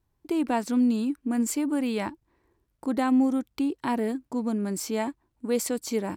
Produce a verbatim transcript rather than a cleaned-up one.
दैबाज्रुमनि मोनसे बोरिया कुडामुरुट्टी आरो गुबुन मोनसेया वेच'चिरा।